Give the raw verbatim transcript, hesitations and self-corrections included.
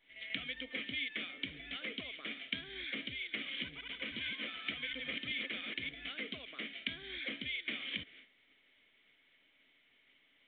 Dame tu cosita. Ay, toma. Dame tu cosita. Ay, toma.